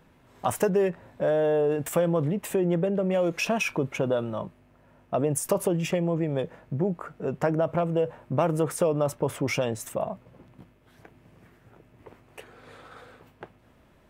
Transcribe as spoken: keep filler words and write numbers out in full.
A wtedy e, Twoje modlitwy nie będą miały przeszkód przede mną. A więc to, co dzisiaj mówimy, Bóg tak naprawdę bardzo chce od nas posłuszeństwa.